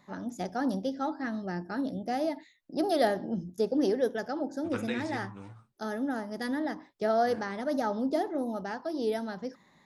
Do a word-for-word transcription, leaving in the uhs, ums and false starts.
vẫn sẽ có những cái khó khăn và có những cái giống như là chị cũng hiểu được là có một số người sẽ nói là ờ đúng rồi, người ta nói là trời ơi bà đó bà giàu muốn chết luôn mà bà có gì đâu mà phải